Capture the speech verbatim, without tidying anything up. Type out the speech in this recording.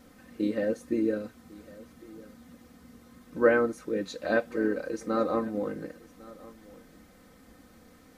He has the uh, round switch after it's not on one.